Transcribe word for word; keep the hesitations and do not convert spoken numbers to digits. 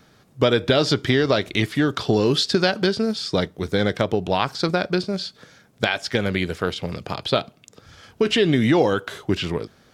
But it does appear like if you're close to that business, like within a couple blocks of that business, that's going to be the first one that pops up. Which in New York, which is what